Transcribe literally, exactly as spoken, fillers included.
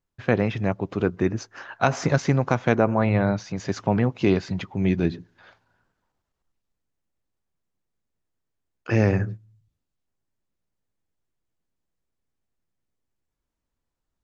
diferente, né? A cultura deles. Assim, assim no café da manhã, assim, vocês comem o quê, assim, de comida? É,